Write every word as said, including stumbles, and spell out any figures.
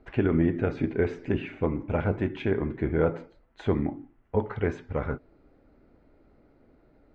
Kilometer südöstlich von Prachatice und gehört zum Okres Prachatice.